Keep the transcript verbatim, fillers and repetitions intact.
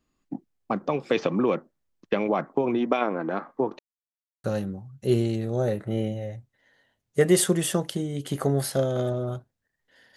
มันต้องไปสำรวจจังหวัดพวกนี้บ้างอะนะพวกCarrément. Et ouais, mais il y a des solutions qui, qui commencent à,